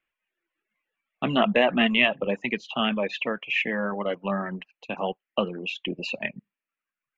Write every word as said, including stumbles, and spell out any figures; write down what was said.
I'm not Batman yet, but I think it's time I start to share what I've learned to help others do the same.